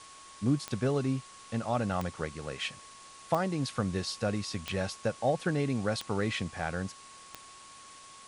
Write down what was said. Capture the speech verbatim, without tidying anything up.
mood stability, and autonomic regulation. Findings from this study suggest that alternating respiration patterns